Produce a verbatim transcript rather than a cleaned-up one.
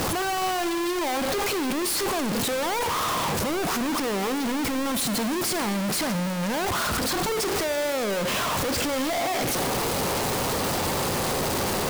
네, 어떻게 이럴 수가 있죠? 오, 그러게요. 이런 경우는 진짜 흔치 않지 않나요? 첫 번째 때 어떻게 해?